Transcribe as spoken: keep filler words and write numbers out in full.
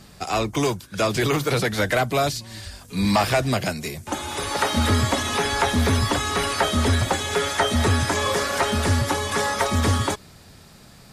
El club dels il·lustres execrables Mahatma Gandhi.